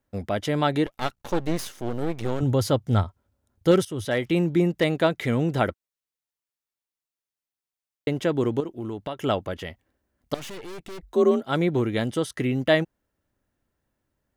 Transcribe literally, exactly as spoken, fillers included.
सांगपाचें मागीर आख्खो दीस फोनूय घेवन बसप ना. तर सोसायटीन बीन तेंकां खेळूंक धाड तेंच्या बरोबर उलोवपाक लावपाचें. तशें एक एक करून आमी भुरग्यांचो स्क्रीन टायम